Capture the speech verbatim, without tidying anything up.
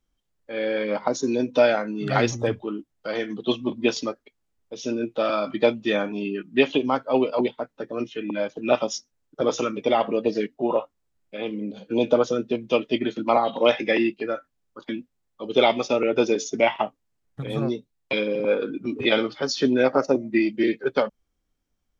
آه، حاسس ان انت يعني عايز ايوه. تاكل، فاهم، بتظبط جسمك. حاسس ان انت بجد يعني بيفرق معاك قوي قوي، حتى كمان في ال- في النفس. انت مثلا بتلعب رياضه زي الكوره، فاهم، ان إن انت مثلا تفضل تجري في الملعب رايح جاي كده، لكن- او بتلعب مثلا رياضه زي السباحه، بالظبط. فاهمني. آه، يعني ما بتحسش ان نفسك بي- بيتقطع